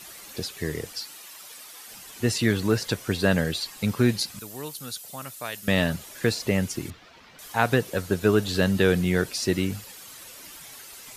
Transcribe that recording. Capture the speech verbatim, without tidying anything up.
periods. This year's list of presenters includes the world's most quantified man, Chris Dancy, abbot of the Village Zendo in New York City,